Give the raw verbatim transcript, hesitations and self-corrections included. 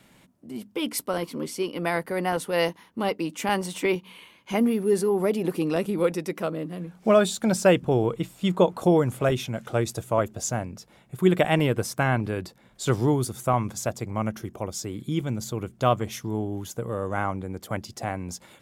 The big spikes we're seeing in America and elsewhere might be transitory. Henry was already looking like he wanted to come in. Henry. Well, I was just going to say, Paul, if you've got core inflation at close to five percent, if we look at any of the standard sort of rules of thumb for setting monetary policy, even the sort of dovish rules that were around in the twenty tens